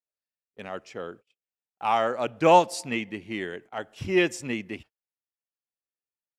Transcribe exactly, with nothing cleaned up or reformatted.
in our church. Our adults need to hear it. Our kids need to hear it.